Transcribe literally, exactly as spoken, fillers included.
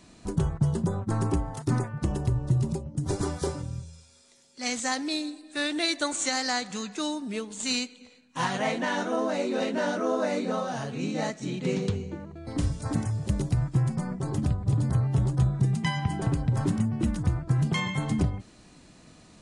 Les amis, venez danser à la Jojo Music. Arainaro eyo enaro eyo ariatide.